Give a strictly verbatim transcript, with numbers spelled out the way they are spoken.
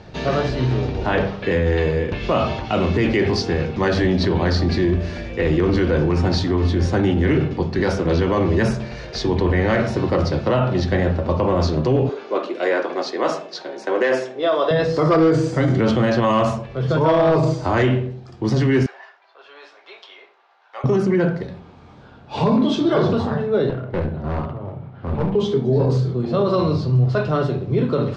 正しい情報。はい、えー、まああの提携として毎週日曜配信中、えー、よんじゅう代おじさん修行中さんにんによるポッドキャストラジオ番組です。仕事、恋愛、サブカルチャーから身近にあったバカ話などを和気あいあいと話しています。司会の佐山です。宮山です。タカです、はい。よろしくお願いします。よろしくお願いします。はい、お久しぶりです。久しぶりですね。元気？何ヶ月ぶりだっけ？半年ぐらいじゃない？半年ぶりぐらいじゃない？だよな。半年ってごがつ。佐山さんもうさっき話したけど見るからに